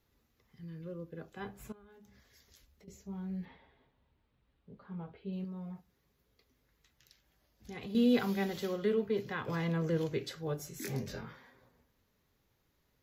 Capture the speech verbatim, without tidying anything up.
and a little bit up that side. This one will come up here more. Now here I'm going to do a little bit that way and a little bit towards the centre.